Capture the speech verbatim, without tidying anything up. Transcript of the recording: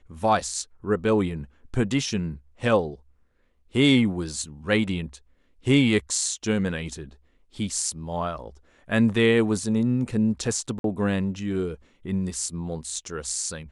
vice, rebellion, perdition, hell. He was radiant. He exterminated. He smiled, and there was an incontestable grandeur in this monstrous saint.